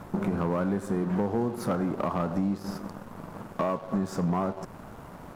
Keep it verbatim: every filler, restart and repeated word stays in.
के हवाले से बहुत सारी अहादीस आपने समाअत